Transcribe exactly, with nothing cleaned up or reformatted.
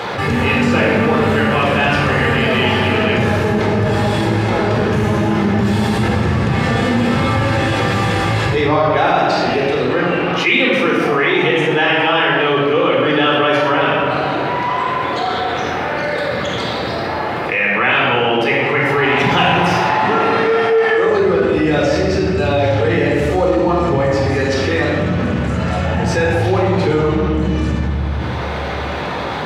Set forty-two.